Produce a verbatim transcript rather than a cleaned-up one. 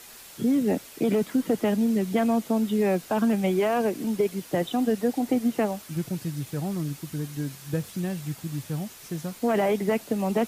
Et le tout se termine bien entendu par le meilleur, une dégustation de deux comtés différents. Deux comtés différents, donc du coup peut-être de, d'affinage du coup différent, c'est ça ? Voilà, exactement,